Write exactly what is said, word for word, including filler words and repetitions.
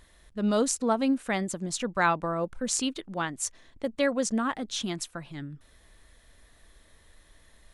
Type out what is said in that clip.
The most loving friends of Mister Browborough perceived at once that there was not a chance for him.